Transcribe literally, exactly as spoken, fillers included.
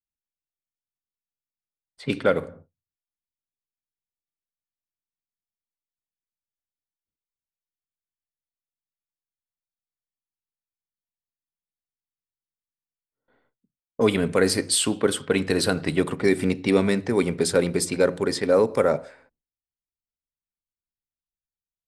Sí, claro. Oye, me parece súper, súper interesante. Yo creo que definitivamente voy a empezar a investigar por ese lado para...